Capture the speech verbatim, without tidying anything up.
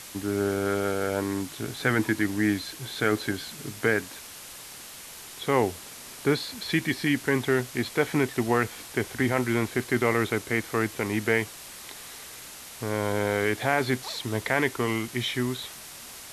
uh, and seventy degrees Celsius bed. So this C T C printer is definitely worth the three hundred fifty dollars I paid for it on eBay. Uh, it has its mechanical issues,